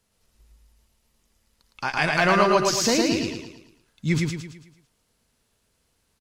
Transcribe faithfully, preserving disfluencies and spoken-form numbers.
I, I, I don't know what to say to you. You've, you've, you've